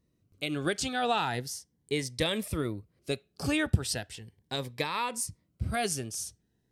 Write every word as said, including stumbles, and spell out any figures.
Enriching our lives is done through the clear perception of God's presence